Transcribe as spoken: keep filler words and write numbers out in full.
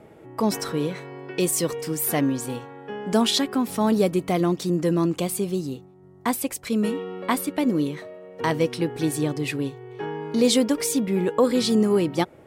construire et surtout s'amuser. Dans chaque enfant, il y a des talents qui ne demandent qu'à s'éveiller, à s'exprimer, à s'épanouir, avec le plaisir de jouer. Les jeux d'Oxybul originaux et bien